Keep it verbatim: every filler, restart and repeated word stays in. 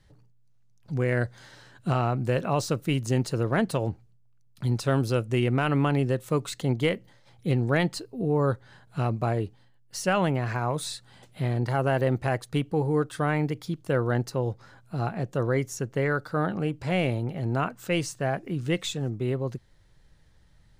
where uh, that also feeds into the rental in terms of the amount of money that folks can get in rent or uh, by selling a house, and how that impacts people who are trying to keep their rental uh, at the rates that they are currently paying and not face that eviction and be able to.